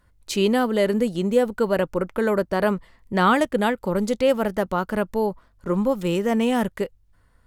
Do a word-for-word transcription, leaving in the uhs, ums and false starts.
சீனாவுல இருந்து இந்தியாவுக்கு வர பொருட்களோட தரம் நாளுக்கு நாள் குறைஞ்சுட்டே வரத பாக்கறப்போ ரொம்ப வேதனையா இருக்கு.